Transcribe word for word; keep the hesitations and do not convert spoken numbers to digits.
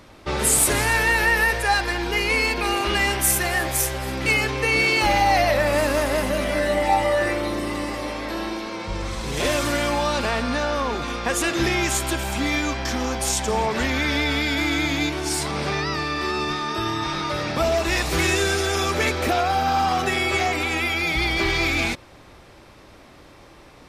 The scent of illegal incense in the air. Everyone I know has at least a few good stories. But if you recall the